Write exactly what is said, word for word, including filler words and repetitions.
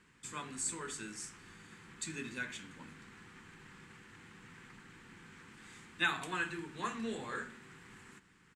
from the sources to the detection point. Now, I want to do one more